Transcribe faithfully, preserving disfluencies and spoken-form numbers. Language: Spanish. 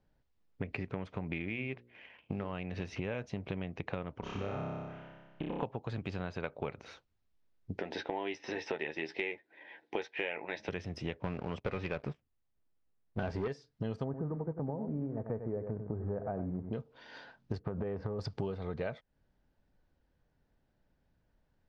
Ven que sí podemos convivir, no hay necesidad, simplemente cada uno por su lado. Y poco a poco se empiezan a hacer acuerdos. Entonces, ¿cómo viste esa historia? Si es que puedes crear una historia sencilla con unos perros y gatos. Así es, me gustó mucho el rumbo que tomó y la creatividad que le puse al inicio. Después de eso se pudo desarrollar.